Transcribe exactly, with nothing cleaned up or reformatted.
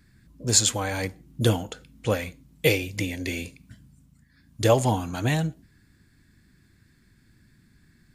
This is why I don't play a D and D. Delve on, my man.